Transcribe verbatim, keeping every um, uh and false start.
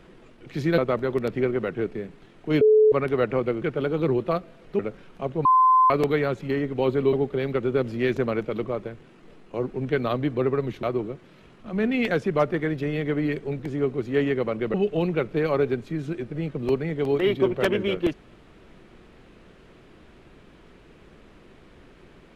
किसी ना आप कोई नथी करके बैठे होते हैं, कोई बना के बैठा होता है, तलक अगर होता तो आपको याद होगा यहाँ सी आई के बहुत से लोगों को क्लेम करते थे अब सी आई से हमारे ताल्लुकात हैं और उनके नाम भी बड़े बड़े मुश्किल होगा। हमें नहीं ऐसी बातें कहनी चाहिए कि भाई उन किसी को सी आई का बन के वो ओन करते हैं और एजेंसी इतनी कमजोर नहीं है कि वो कभी भी